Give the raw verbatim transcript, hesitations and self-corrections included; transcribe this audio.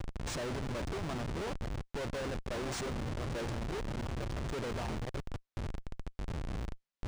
సైజుని బట్టి మనకు ఫోటోల ప్రైస్ ఉంటుంది. ఫోటో